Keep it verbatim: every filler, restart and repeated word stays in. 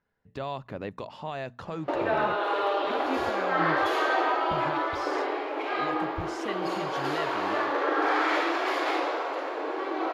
darker. They've got higher cocoa. Have you found perhaps like a percentage level